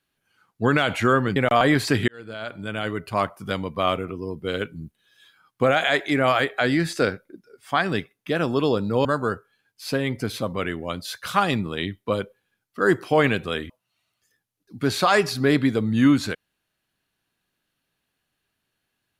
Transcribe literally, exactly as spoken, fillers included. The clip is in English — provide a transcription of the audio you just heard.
we're not German. You know, I used to hear that, and then I would talk to them about it a little bit. And but I, I you know, I, I used to finally get a little annoyed. I remember saying to somebody once, kindly but very pointedly, besides maybe the music,